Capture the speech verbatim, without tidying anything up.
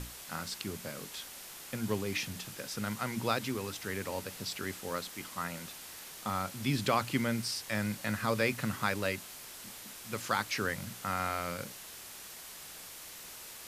ask you about in relation to this. And I'm, I'm glad you illustrated all the history for us behind uh, these documents and, and how they can highlight the fracturing uh,